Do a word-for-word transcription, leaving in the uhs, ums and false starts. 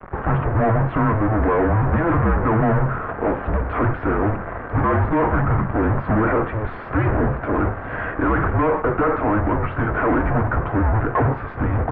First of all, once you're in the well, we had a big yellow uh, flute-type sound, and I was not very good at playing, so I had to use sustain all the time. And I could not, at that time, understand how anyone could play without sustain.